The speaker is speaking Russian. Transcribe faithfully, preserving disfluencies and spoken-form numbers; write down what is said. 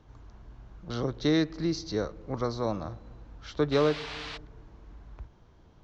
желтеют листья у розана что делать